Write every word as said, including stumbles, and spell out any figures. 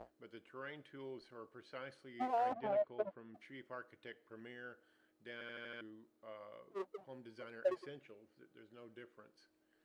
but the terrain tools are precisely identical from Chief Architect Premier down to uh, Home Designer Essentials. There's no difference.